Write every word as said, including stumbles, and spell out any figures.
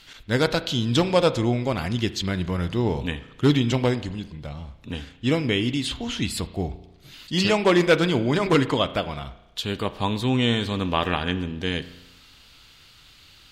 내가 딱히 인정받아 들어온 건 아니겠지만 이번에도 네. 그래도 인정받은 기분이 든다. 네. 이런 메일이 소수 있었고 일 년 제... 걸린다더니 오 년 걸릴 것 같다거나. 제가 방송에서는 말을 안 했는데